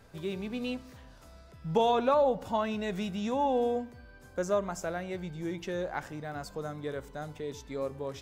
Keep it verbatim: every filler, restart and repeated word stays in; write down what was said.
دیگه میبینی. بالا و پایین ویدیو بذار مثلا یه ویدیویی که اخیراً از خودم گرفتم که اچ دی آر باشه